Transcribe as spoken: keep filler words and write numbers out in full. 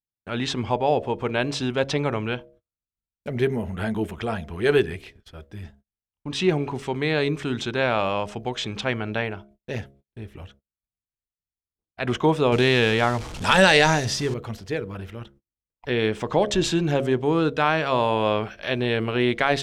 og ligesom hoppe over på, på den anden side. Hvad tænker du om det? Jamen, det må hun have en god forklaring på. Jeg ved det ikke. Så det... Hun siger, hun kunne få mere indflydelse der og få brugt sine tre mandater. Ja, det er flot. Er du skuffet over det, Jacob? Nej, nej, jeg siger bare konstateret bare, det er flot. For kort tid siden havde vi både dig og Anne-Marie